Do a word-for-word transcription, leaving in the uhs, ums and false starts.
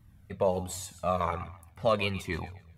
bulbs um, plug into